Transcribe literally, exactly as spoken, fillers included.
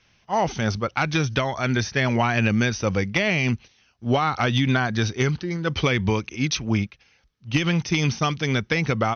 offense, but I just don't understand why in the midst of a game, why are you not just emptying the playbook each week, giving teams something to think about?